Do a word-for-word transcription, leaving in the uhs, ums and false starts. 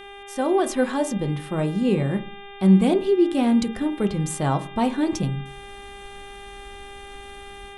So was her husband for a year, and then he began to comfort himself by hunting.